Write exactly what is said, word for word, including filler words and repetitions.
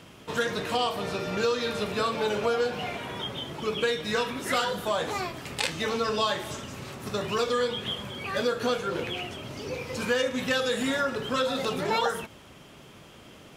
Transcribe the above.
Drape the coffins of millions of young men and women who have made the ultimate sacrifice and given their life for their brethren and their countrymen. Today we gather here in the presence of the glory